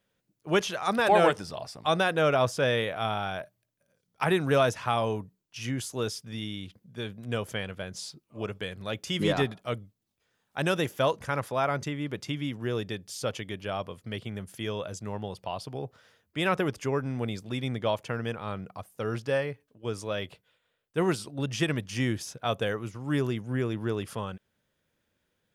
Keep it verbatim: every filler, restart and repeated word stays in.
Which on that Fort note, Worth is awesome. On that note, I'll say uh, I didn't realize how juiceless the the no fan events would have been. Like T V yeah. did a. I know they felt kind of flat on T V, but T V really did such a good job of making them feel as normal as possible. Being out there with Jordan when he's leading the golf tournament on a Thursday was like, there was legitimate juice out there. It was really, really, really fun.